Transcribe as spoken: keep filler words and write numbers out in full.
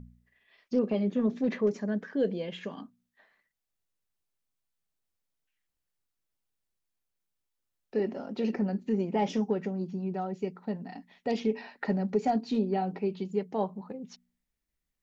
就我感觉这种复仇桥段特别爽。对的，就是可能自己在生活中已经遇到一些困难，但是可能不像剧一样可以直接报复回去。